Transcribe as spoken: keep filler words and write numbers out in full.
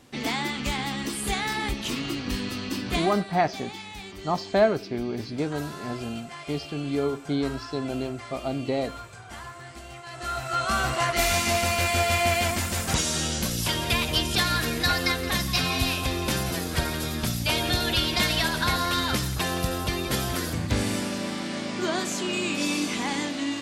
One passage, Nosferatu, is given as an Eastern European synonym for undead.